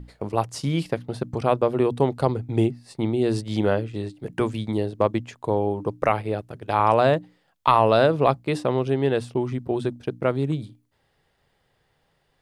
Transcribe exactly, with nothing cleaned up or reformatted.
vlacích, tak jsme se pořád bavili o tom, kam my s nimi jezdíme, že jezdíme do Vídně s babičkou, do Prahy a tak dále, ale vlaky samozřejmě neslouží pouze k přepravě lidí.